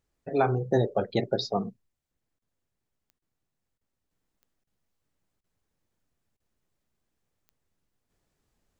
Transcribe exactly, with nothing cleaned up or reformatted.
la mente de cualquier persona.